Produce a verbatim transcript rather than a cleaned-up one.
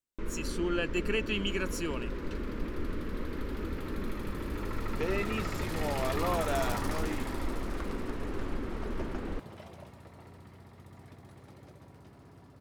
Sul decreto immigrazione. Benissimo, allora noi